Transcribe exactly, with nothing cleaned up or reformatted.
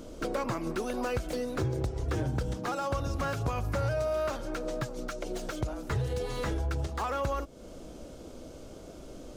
But I'm doing my thing. Yeah. All I want is my parfait. All I want.